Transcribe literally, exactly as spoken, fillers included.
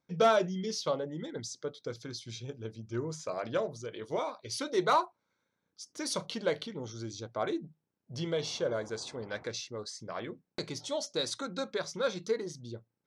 débat animé sur un animé, même si c'est pas tout à fait le sujet de la vidéo, ça a un lien, vous allez voir. Et ce débat, c'était sur Kill la Kill, dont je vous ai déjà parlé, Dimaishi à la réalisation et Nakashima au scénario. La question, c'était est-ce que deux personnages étaient lesbiens?